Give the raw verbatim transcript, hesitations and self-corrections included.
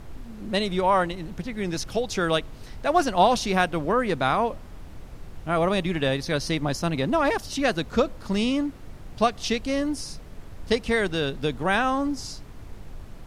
many of you are, and particularly in this culture, like, that wasn't all she had to worry about. All right, what am I going to do today? I just got to save my son again. No, I have to, she had to cook, clean, pluck chickens, take care of the, the grounds,